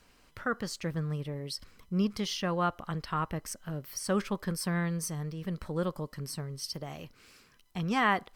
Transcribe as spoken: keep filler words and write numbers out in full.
Purpose-driven leaders need to show up on topics of social concerns and even political concerns today. And yet,